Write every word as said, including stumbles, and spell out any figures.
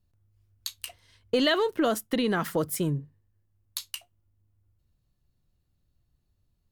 eleven plus three na fourteen.